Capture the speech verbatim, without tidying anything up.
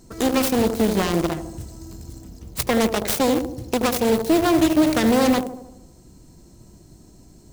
είναι συνοική για άντρα. Στο μεταξύ, η Βασιλική δεν δείχνει καμία